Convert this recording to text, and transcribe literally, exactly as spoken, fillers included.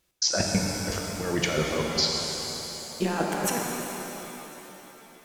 I think where we try to focus. Yeah, that's